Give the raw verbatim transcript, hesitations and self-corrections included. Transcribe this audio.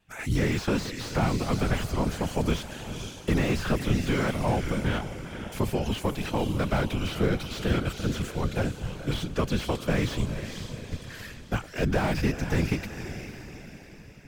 Jezus is staande aan de rechterhand van God. Dus ineens gaat een deur open. Ja. Vervolgens wordt hij gewoon naar buiten gescheurd, gestenigd enzovoort. Hè. Dus dat is wat wij zien. Nou, en daar zit denk ik